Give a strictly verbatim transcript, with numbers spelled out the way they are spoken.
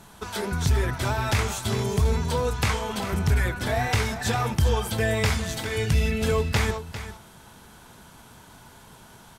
Încerca, nu știu încotro mă întreb. Pe aici am fost, de aici venim, eu cred.